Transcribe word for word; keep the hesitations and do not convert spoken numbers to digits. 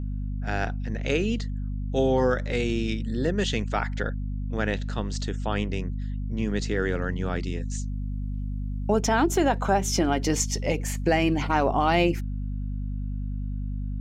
uh, an aid or a limiting factor when it comes to finding new material or new ideas? Well, to answer that question, I just explain how I